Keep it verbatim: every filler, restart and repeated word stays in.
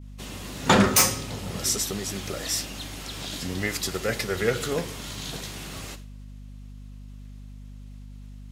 The system is in place. And we move to the back of the vehicle.